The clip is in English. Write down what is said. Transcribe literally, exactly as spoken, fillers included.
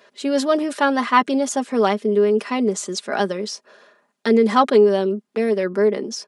She was one who found the happiness of her life in doing kindnesses for others, and in helping them bear their burdens.